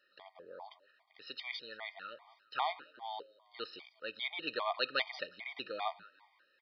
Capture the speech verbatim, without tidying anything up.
the situation you're in right now, talk, you'll see. Like, you need to go out, like Mike said, you need to go out and